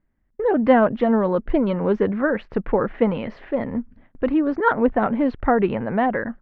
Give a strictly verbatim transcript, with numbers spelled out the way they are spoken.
No doubt general opinion was adverse to poor Phineas Finn, but he was not without his party in the matter.